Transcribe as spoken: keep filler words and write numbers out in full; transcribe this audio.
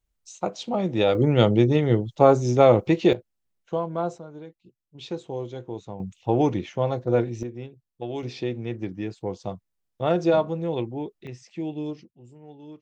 Saçmaydı ya, bilmiyorum, dediğim gibi bu tarz diziler var. Peki şu an ben sana direkt bir şey soracak olsam, favori şu ana kadar izlediğin favori şey nedir diye sorsam, bana cevabın ne olur? Bu eski olur, uzun olur,